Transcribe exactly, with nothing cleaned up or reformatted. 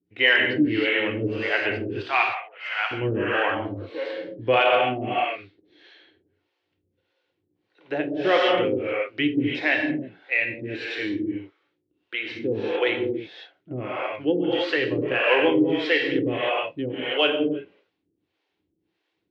guarantee you anyone who's at this top will learn more. But um, that struggle to be content and just to be still awake. Uh, what would you say about that, or what would you say to me about you know what